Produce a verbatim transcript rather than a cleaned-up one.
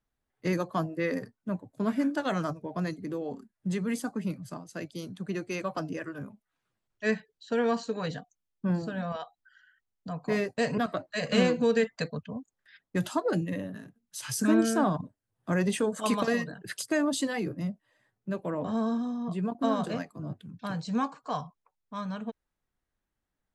映画館で、なんかこの辺だからなのかわかんないんだけど、ジブリ作品をさ、最近時々映画館でやるのよ。え、それはすごいじゃん。うん。それは、なんか、で、え、なんか、え、うん。い英語でってこと？や、多分ね、さすうーん。がにさ、あれでしょ、あ、吹き替え、まあそうだよ。吹き替えはしないよね。だから、あ字幕なあ、ああ、え、んじゃないかなと思っあ、て。字幕か。あ、なるほど。